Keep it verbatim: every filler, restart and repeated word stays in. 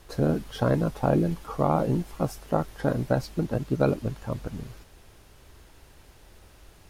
China Thailand Kra Infrastructure Investment and Development Company.